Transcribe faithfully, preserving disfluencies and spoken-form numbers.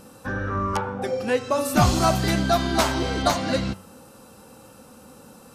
Từng ngày bao gió ngập yên đắm nóng động lịch